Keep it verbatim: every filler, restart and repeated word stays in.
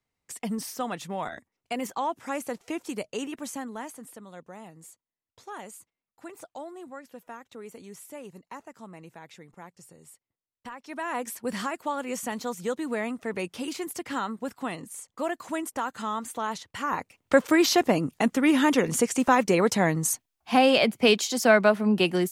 and so much more. And is all priced at fifty to eighty percent less than similar brands. Plus, Quince only works with factories that use safe and ethical manufacturing practices. Pack your bags with high-quality essentials you'll be wearing for vacations to come with Quince. Go to quince.com slash pack for free shipping and three hundred sixty-five day returns. Hey, it's Paige DeSorbo from Giggly